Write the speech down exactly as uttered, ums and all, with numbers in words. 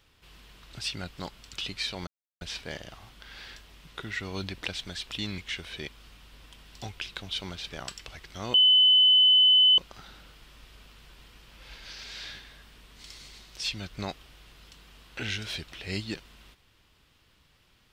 Si maintenant, je clique sur ma sphère, que je redéplace ma spline et que je fais en cliquant sur ma sphère Break Now, si maintenant je fais play,